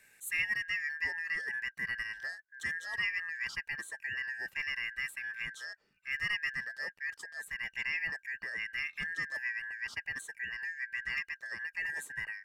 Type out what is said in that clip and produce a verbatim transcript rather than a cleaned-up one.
ಸಾವಿರದ ಎಂಟುನೂರ ಎಂಬತ್ತೆರಡರಲ್ಲಿ ಜಂಜೀರವನ್ನು ವಶಪಡಿಸಿಕೊಳ್ಳಲು ವಿಫಲರಾದ ಸಂಭಾಜಿ ಇದರ ಬದಲು ಪೋರ್ಚುಗೀಸರ ಕರಾವಳಿ ಕೋಟೆಯಾದ ಅಂಜದವನ್ನು ವಶಪಡಿಸಿಕೊಳ್ಳಲು ಒಬ್ಬ ದಳಪತಿಯನ್ನು ಕಳುಹಿಸಿದರು.